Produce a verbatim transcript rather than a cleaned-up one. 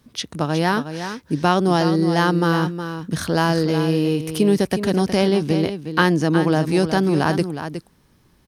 שכבר היה, דיברנו על למה בכלל התקינו את התקנות האלה, ולאן זה אמור להביא אותנו,